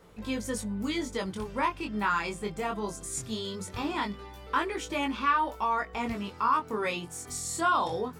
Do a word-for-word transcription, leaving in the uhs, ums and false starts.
gives us wisdom to recognize the devil's schemes and understand how our enemy operates, so